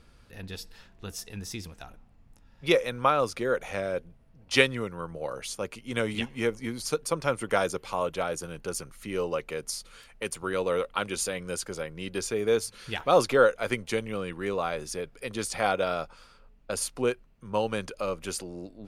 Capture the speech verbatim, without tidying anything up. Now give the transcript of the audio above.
and just let's end the season without him. Yeah, and Myles Garrett had genuine remorse. Like, you know, you, yeah. you have you sometimes where guys apologize and it doesn't feel like it's it's real, or I'm just saying this because I need to say this. Yeah. Myles Garrett, I think, genuinely realized it and just had a a split moment of just